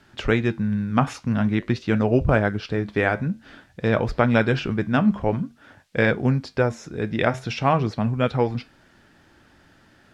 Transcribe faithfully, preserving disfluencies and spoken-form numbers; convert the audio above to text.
tradeten Masken angeblich, die in Europa hergestellt werden, äh, aus Bangladesch und Vietnam kommen äh, und dass äh, die erste Charge, es waren hunderttausend